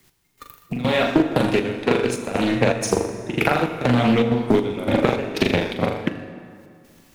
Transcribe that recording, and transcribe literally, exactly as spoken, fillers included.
Neuer Operndirektor ist Daniel Herzog, die Kapellversammlung wurde neuer Ballettdirektor.